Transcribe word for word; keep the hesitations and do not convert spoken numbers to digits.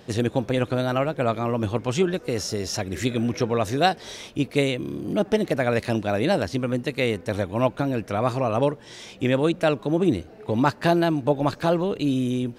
Desde mis compañeros que vengan ahora, que lo hagan lo mejor posible, que se sacrifiquen mucho por la ciudad y que no esperen que te agradezcan nunca nadie nada, simplemente que te reconozcan el trabajo, la labor, y me voy tal como vine, con más canas, un poco más calvo y